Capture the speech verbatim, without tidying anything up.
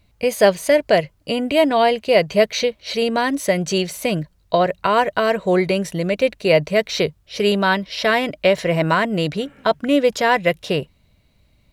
इस अवसर पर इंडियन ऑयल के अध्यक्ष श्रीमान संजीव सिंह और आर आर होल्डिंग्स लिमिटेड के अध्यक्ष श्रीमान शायन एफ रहमान ने भी अपने विचार रखे।